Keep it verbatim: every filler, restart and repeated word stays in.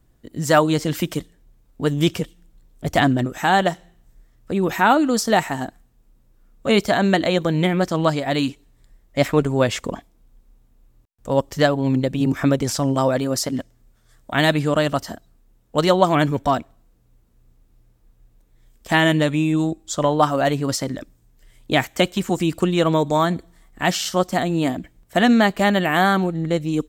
زاوية الفكر والذكر، يتأمل حاله ويحاول إصلاحها، ويتأمل أيضا نعمة الله عليه فيحمده ويشكره، فهو اقتداء من النبي محمد صلى الله عليه وسلم. وعن أبي هريرة رضي الله عنه قال: كان النبي صلى الله عليه وسلم يعتكف في كل رمضان عشرة أيام، فلما كان العام الذي